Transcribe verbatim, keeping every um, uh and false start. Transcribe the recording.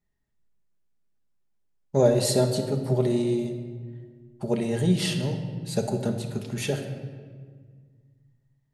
Ouais, et c'est un petit peu pour les, pour les riches, non? Ça coûte un petit peu plus cher.